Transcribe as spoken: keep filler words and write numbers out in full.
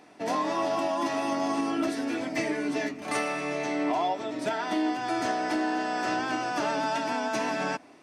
Oh, listen to the music all the time.